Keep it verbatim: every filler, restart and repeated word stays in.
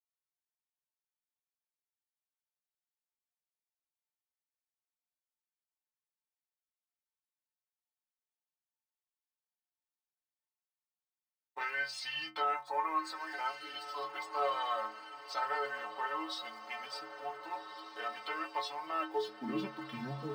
Pues sí, también fue un avance muy grande esta, esta saga de videojuegos en, en ese punto. Eh, a mí también me pasó una cosa curiosa porque yo